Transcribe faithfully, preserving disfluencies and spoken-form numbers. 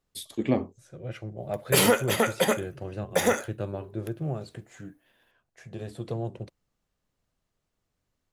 ce truc-là. C'est vrai, je comprends. Après, du coup, est-ce que si tu t'en viens à créer ta marque de vêtements, est-ce que tu, tu délaisses totalement ton